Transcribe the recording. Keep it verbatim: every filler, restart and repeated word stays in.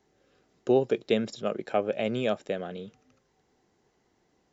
Both victims did not recover any of their money.